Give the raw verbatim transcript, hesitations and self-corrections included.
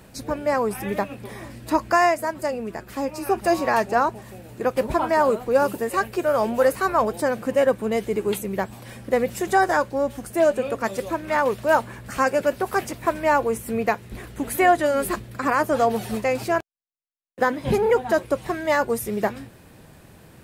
판매하고 있습니다. 젓갈 쌈장입니다. 갈치 속젓이라 하죠. 이렇게 판매하고 있고요. 그 다음에 사 킬로그램는 엄물에 사만 오천 원 그대로 보내드리고 있습니다. 그 다음에 추젓하고 북새우젓도 같이 판매하고 있고요. 가격은 똑같이 판매하고 있습니다. 북새우젓은 사, 갈아서 너무 굉장히 시원합니다. 그 다음 햇육젓도 판매하고 있습니다.